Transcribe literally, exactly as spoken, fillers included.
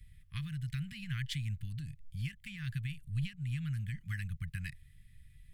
அவரது தந்தையின் ஆட்சியின் போது இயற்கையாகவே உயர் நியமனங்கள் வழங்கப்பட்டன.